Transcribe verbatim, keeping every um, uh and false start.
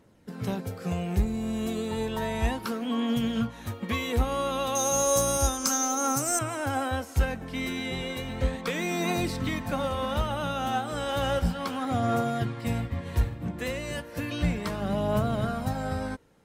तक मिले गम भी हो ना सकी इश्क को आज़मा के देख लिया।